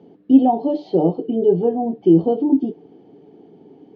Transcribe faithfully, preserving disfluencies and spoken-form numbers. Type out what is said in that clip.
Il en ressort une volonté revendiquée